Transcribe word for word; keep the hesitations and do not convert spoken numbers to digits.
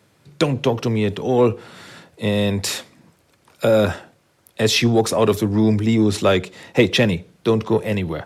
don't talk to me at all. And uh, as she walks out of the room, Leo's like, hey, Jenny, don't go anywhere.